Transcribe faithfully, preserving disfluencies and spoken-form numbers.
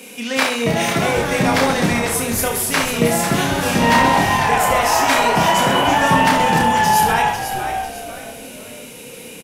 Everything I wanted, man, it seems so serious. That's that shit. So what we gon' do? Do it just like, just like.